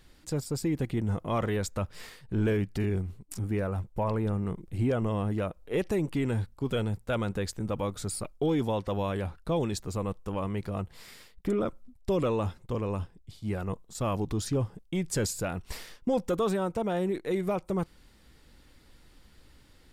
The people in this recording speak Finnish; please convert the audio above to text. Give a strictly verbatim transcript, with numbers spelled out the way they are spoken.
Itse asiassa siitäkin arjesta löytyy vielä paljon hienoa ja etenkin, kuten tämän tekstin tapauksessa, oivaltavaa ja kaunista sanottavaa, mikä on kyllä todella, todella hieno saavutus jo itsessään. Mutta tosiaan tämä ei, ei välttämättä